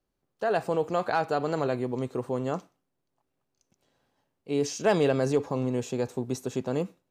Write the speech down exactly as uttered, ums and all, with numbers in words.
Telefonoknak általában nem a legjobb a mikrofonja, és remélem ez jobb hangminőséget fog biztosítani.